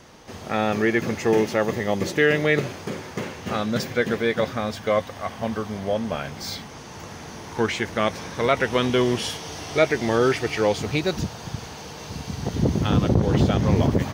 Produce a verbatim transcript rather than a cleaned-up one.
and radio controls everything on the steering wheel. And this particular vehicle has got one hundred and one miles. Of course, you've got electric windows, electric mirrors which are also heated, and of course central locking.